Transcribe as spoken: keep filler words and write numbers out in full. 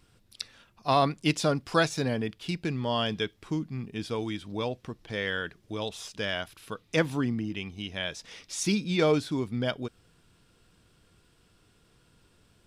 Um, it's unprecedented. Keep in mind that Putin is always well prepared, well staffed for every meeting he has. C E Os who have met with